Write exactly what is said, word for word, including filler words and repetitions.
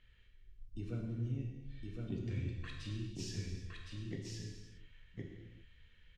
И во мне, и во мне летают птицы, птицы.